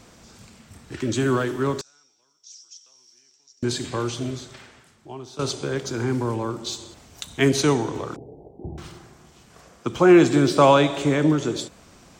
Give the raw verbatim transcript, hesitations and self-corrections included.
It can generate real-time alerts for stolen vehicles, missing persons, wanted suspects, and Amber Alerts, and Silver Alert. The plan is to install eight cameras at